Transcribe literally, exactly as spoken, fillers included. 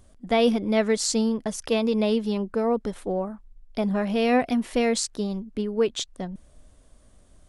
They had never seen a Scandinavian girl before, and her hair and fair skin bewitched them.